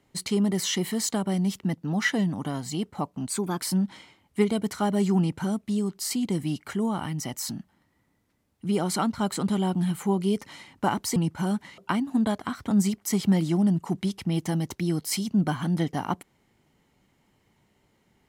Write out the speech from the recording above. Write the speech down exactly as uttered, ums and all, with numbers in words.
Systeme des Schiffes dabei nicht mit Muscheln oder Seepocken zuwachsen, will der Betreiber Juniper Biozide wie Chlor einsetzen. Wie aus Antragsunterlagen hervorgeht, beabsichtigt Juniper, hundertachtundsiebzig Millionen Kubikmeter mit Bioziden behandelte Ab